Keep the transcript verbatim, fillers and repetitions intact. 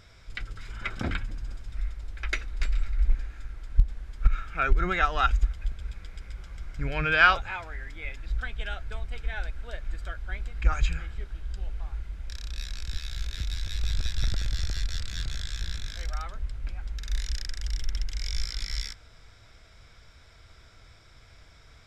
Alright, what do we got left? You want it out? Uh, outrigger, yeah. Just crank it up. Don't take it out of the clip. Just start cranking. Gotcha. And it should just pull apart. Hey, Robert. Yeah.